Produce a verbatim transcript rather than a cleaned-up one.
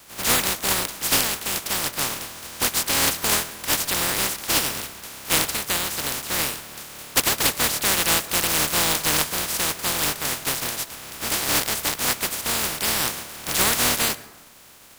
Joining form C I P Telecom, which stands for Customer is King, in two thousand three. The company first started off getting involved in the wholesale calling card business. Then, as that market slowed down, Jordan